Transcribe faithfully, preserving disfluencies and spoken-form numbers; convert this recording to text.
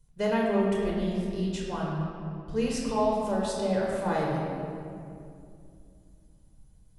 Then I wrote beneath each one, "Please call Thursday or Friday."